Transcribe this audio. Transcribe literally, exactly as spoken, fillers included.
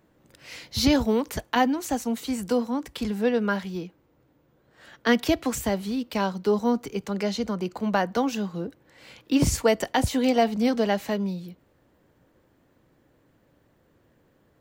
Géronte annonce à son fils Dorante qu'il veut le marier. Inquiet pour sa vie, car Dorante est engagé dans des combats dangereux, il souhaite assurer l'avenir de la famille.